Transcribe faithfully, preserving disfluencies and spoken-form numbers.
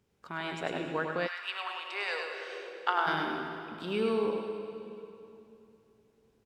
clients that you've worked with, even when you do, um, you